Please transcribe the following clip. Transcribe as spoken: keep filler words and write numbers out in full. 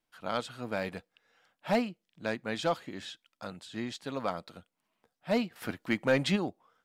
grazige weiden. Hij leidt mij zachtjes aan zeer stille wateren. Hij verkwikt mijn ziel